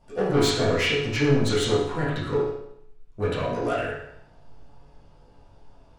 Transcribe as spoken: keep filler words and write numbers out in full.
Although scholarship, the Germans are so practical, went on the letter.